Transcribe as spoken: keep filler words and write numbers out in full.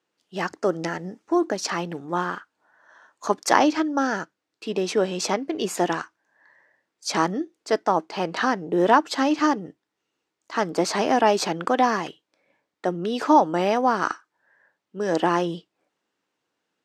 ยักษ์ตนนั้นพูดกับชายหนุ่มว่าขอบใจท่านมากที่ได้ช่วยให้ฉันเป็นอิสระฉันจะตอบแทนท่านโดยรับใช้ท่านท่านจะใช้อะไรฉันก็ได้แต่มีข้อแม้ว่าเมื่อไร